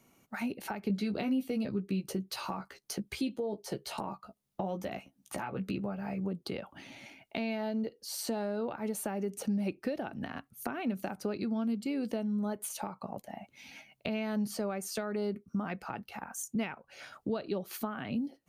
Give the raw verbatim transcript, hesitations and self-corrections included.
right? If I could do anything, it would be to talk to people, to talk all day. That would be what I would do. And so I decided to make good on that. Fine, if that's what you want to do, then let's talk all day. And so I started my podcast. Now, what you'll find